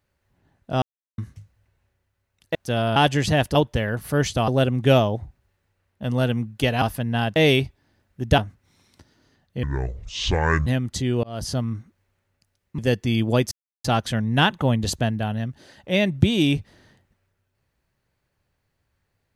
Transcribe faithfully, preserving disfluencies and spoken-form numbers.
Um, it, uh, Dodgers have to out there, first off, let him go and let him get off and not pay the Dodgers. You know, sign him to uh, some that the White Sox are not going to spend on him, and B,